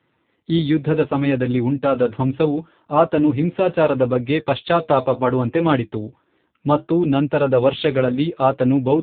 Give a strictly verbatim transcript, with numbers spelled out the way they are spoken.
ಈ ಯುದ್ಧದ ಸಮಯದಲ್ಲಿ ಉಂಟಾದ ಧ್ವಂಸವು ಆತನು ಹಿಂಸಾಚಾರದ ಬಗ್ಗೆ ಪಶ್ಚಾತ್ತಾಪ ಪಡುವಂತೆ ಮಾಡಿತು, ಮತ್ತು ನಂತರದ ವರ್ಷಗಳಲ್ಲಿ ಆತನು ಬೌದ್ಧ